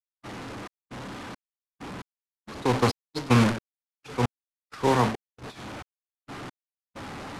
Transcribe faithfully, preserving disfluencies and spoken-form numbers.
кто-то созданы, чтобы хорошо работать.